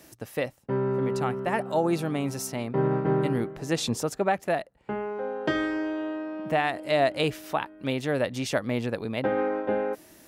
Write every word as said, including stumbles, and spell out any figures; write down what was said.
the fifth from your tonic. That always remains the same in root position. So let's go back to that that uh, A flat major, that G sharp major that we made.